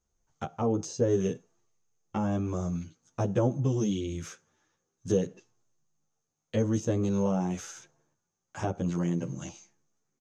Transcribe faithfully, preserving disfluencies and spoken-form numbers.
I would say that I'm, um, I don't believe that everything in life happens randomly.